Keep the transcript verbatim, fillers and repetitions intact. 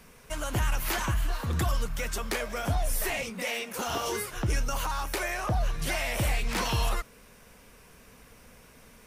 Learn how to fly. Go look at your mirror. Same damn clothes. You know how I feel? Yeah, hang more.